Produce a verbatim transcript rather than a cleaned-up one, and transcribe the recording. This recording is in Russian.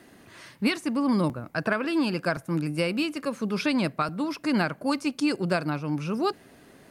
Версий было много. Отравление лекарством для диабетиков, удушение подушкой, наркотики, удар ножом в живот.